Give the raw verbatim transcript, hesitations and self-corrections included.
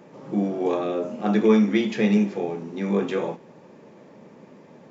who are undergoing retraining for newer jobs.